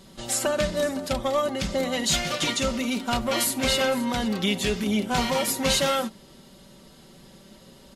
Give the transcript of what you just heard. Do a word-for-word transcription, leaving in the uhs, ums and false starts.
سر امتحان عشق گیج و بی حواس میشم، من گیج و بی حواس میشم.